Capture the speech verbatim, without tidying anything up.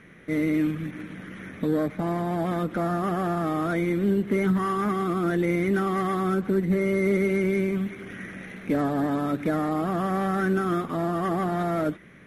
वफा का इम्तिहान लेना तुझे क्या क्या ना आ